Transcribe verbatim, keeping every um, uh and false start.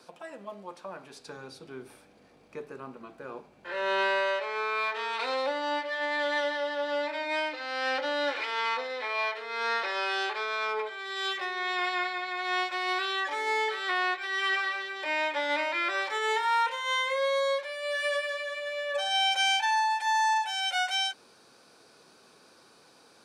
I'll play it one more time just to sort of get that under my belt.